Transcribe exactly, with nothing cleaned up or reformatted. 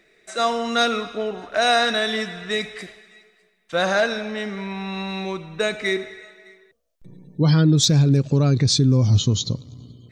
يسرنا القرآن للذكر فهل من مدكر waxaanu sahlay quraanka si loo xasuusto